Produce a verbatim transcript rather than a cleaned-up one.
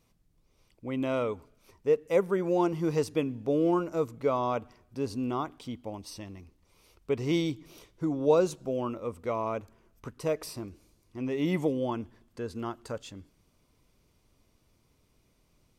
We know that everyone who has been born of God does not keep on sinning, but he who was born of God protects him, and the evil one does not touch him.